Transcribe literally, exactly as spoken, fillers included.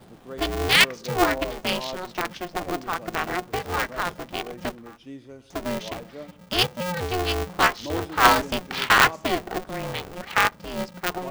Next, two organizational structures that we'll talk about are a bit more complicated. So, solution. If you are doing question policy passive agreement, you have to use probability.